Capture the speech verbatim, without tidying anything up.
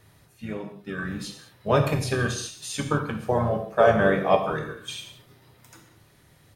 field theories, one considers superconformal primary operators.